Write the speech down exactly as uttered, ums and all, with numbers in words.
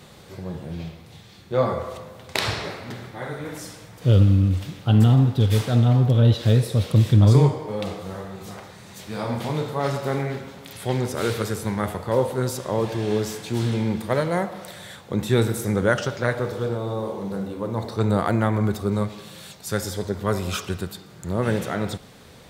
Kann man ändern. Ja, weiter geht's. Ähm, Annahme, Direktannahmebereich heißt, was kommt genau? Ach so, äh, ja, wir haben vorne quasi dann, vorne ist alles, was jetzt normal Verkauf ist, Autos, Tuning, tralala. Und hier sitzt dann der Werkstattleiter drin und dann die Yvonne noch drin, Annahme mit drin. Das heißt, es wird dann quasi gesplittet. Ne? Wenn jetzt einer